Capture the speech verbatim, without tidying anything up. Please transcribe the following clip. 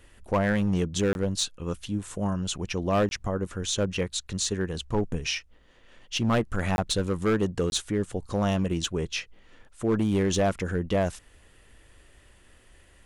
requiring the observance of a few forms which a large part of her subjects considered as popish, she might perhaps have averted those fearful calamities which, forty years after her death,